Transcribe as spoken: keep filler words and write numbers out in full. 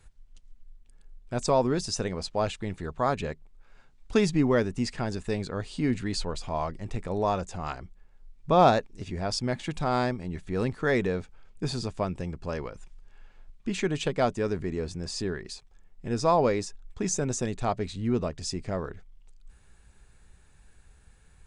That's all there is to setting up a splash screen for your project. Please be aware that these kinds of things are a huge resource hog and take a lot of time. But if you have some extra time and you're feeling creative, this is a fun thing to play with. Be sure to check out the other videos in this series. And as always, please send us any topics you would like to see covered.